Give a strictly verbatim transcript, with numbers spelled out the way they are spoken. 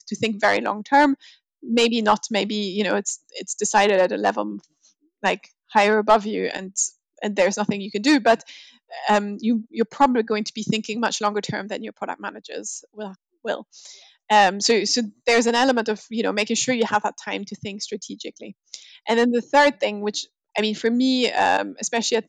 to think very long term. Maybe not, maybe, you know, it's it's decided at a level like higher above you, and and there's nothing you can do, but um, you, you're probably going to be thinking much longer term than your product managers will. will. Um, so, so there's an element of, you know, making sure you have that time to think strategically. And then the third thing, which, I mean, for me, um, especially at